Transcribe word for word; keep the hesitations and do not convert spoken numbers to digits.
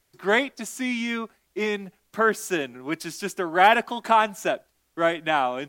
Great to see you in person, which is just a radical concept right now. And